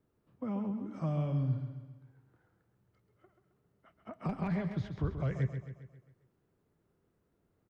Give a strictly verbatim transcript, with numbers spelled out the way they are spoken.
Well, um, I, I have to support. I,